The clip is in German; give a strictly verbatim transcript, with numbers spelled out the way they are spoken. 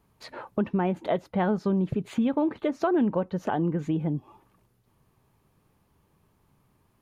und meist als Personifizierung des Sonnengottes angesehen.